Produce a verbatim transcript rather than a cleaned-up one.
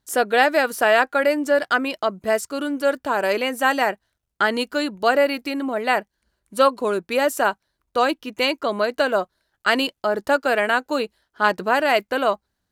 सगळ्या वेवसाया कडेन जर आमी अभ्यास करून जर थारयलें जाल्यार आनीकय बरे रितीन म्हणल्यार जो घोळपी आसा तोय कितेंय कमयतलो आनी अर्थकरणाकूय हातभार लायतलो